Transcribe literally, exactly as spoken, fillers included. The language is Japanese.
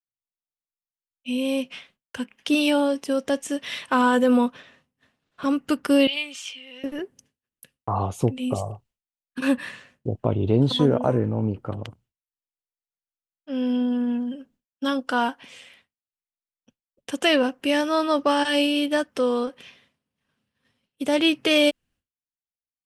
ええ、楽器を上達、ああ、でも、反復練習、ああ、そっ練習、か。やっぱり練習あるあの、のみか。うーん、なんか、例えばピアノの場合だと、左手